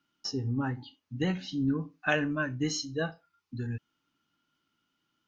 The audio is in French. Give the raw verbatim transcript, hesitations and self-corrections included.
C'est Mike Delfino, Alma décida de le